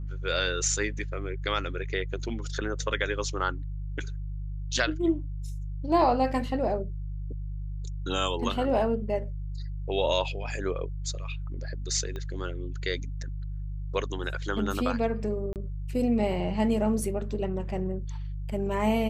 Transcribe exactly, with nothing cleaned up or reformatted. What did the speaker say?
في الصعيدي في الجامعه الامريكيه، كانت امي بتخليني اتفرج عليه غصب عني. مش عارف. لا والله كان حلو قوي. لا كان والله. حلو قوي بجد. هو اه هو حلو قوي بصراحه، انا بحب الصعيدي في الجامعه الامريكيه جدا، برضه من الافلام كان اللي انا في بحب. برضو فيلم هاني رمزي برضو لما كان كان معاه